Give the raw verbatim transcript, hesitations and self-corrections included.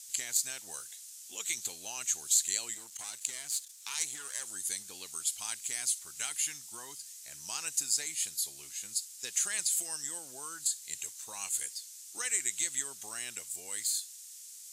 Podcast Network. Looking to launch or scale your podcast? I Hear Everything delivers podcast production, growth, and monetization solutions that transform your words into profit. Ready to give your brand a voice?